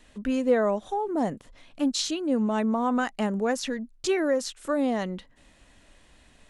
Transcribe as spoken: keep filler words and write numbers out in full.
be there a whole month, and she knew my mama and was her dearest friend.